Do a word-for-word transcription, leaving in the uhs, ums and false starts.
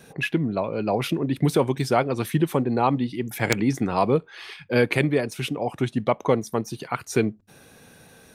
Stimmen lau lauschen. Und ich muss ja auch wirklich sagen, also viele von den Namen, die ich eben verlesen habe, äh, kennen wir inzwischen auch durch die Babcon zwanzig achtzehn